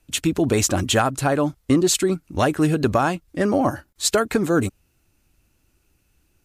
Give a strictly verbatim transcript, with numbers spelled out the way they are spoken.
people based on job title, industry, likelihood to buy, and more. Start converting.